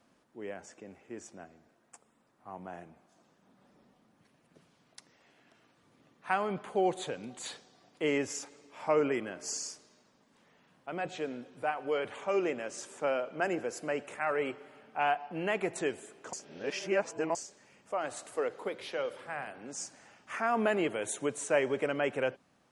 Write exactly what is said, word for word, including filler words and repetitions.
We ask in his name. Amen. How important is holiness? I imagine that word holiness for many of us may carry uh, negative connotations. If I asked for a quick show of hands, how many of us would say we're going to make it a